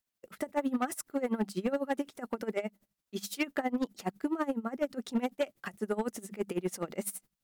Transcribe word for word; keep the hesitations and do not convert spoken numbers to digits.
再びマスクへの需要ができたことで、いっしゅうかんにひゃくまいまでと決めて活動を続けているそうです。